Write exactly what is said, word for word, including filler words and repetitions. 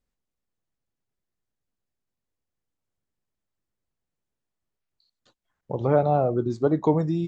والله انا بالنسبه لي كوميدي